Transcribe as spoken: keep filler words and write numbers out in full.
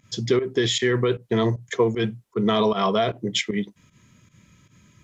to do it this year, but, you know, COVID would not allow that, which we